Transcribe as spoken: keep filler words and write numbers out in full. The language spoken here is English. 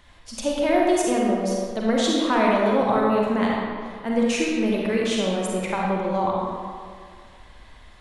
To take care of these animals, the merchant hired a little army of men, and the troop made a great show as they traveled along.